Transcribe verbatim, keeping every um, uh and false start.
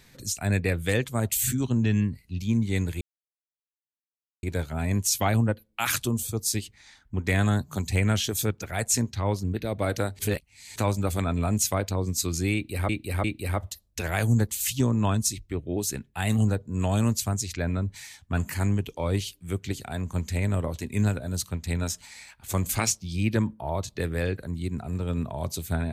ist eine der weltweit führenden Linienreedereien, zweihundertachtundvierzig moderne Containerschiffe, dreizehntausend Mitarbeiter, tausend davon an Land, zweitausend zur See. Ihr habt, ihr habt, ihr habt dreihundertvierundneunzig Büros in hundertneunundzwanzig Ländern. Man kann mit euch wirklich einen Container oder auch den Inhalt eines Containers von fast jedem Ort der Welt an jeden anderen Ort, sofern er